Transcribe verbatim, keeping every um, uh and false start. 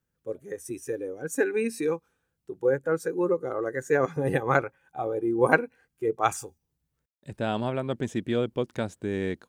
Porque si se le va el servicio, tú puedes estar seguro que a la hora que sea van a llamar a averiguar qué pasó. Estábamos hablando al principio del podcast de